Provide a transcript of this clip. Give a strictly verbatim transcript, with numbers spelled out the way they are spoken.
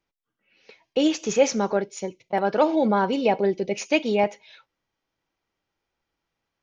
Eestis esmakordselt peavad Rohumaa viljapõldudeks tegijad